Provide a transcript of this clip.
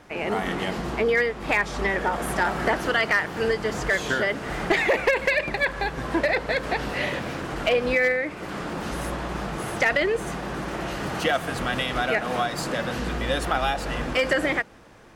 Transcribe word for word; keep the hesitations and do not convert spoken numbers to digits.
Ryan, Ryan yeah. And you're passionate about stuff. That's what I got from the description. Sure. And you're Stebbins? Jeff is my name. I don't yep. know why Stebbins would be. That's my last name. It doesn't have